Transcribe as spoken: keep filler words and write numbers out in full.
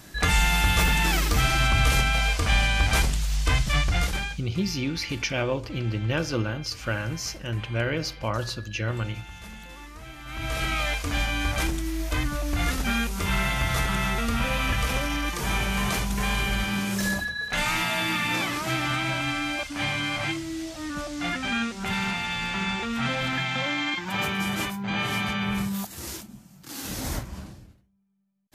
In his youth he traveled in the Netherlands, France and various parts of Germany.